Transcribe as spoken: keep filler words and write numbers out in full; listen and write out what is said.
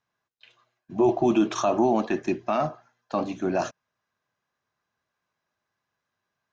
Beaucoup de travaux ont été peints tandis que l'artiste